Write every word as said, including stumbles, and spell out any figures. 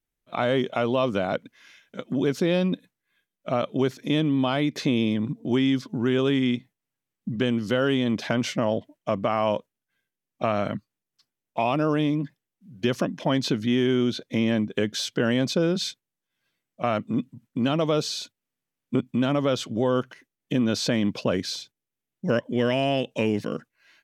I, I love that. Within uh, within my team, we've really been very intentional about uh, honoring different points of views and experiences. Uh, n- none of us, n- none of us work in the same place. We're we're all over.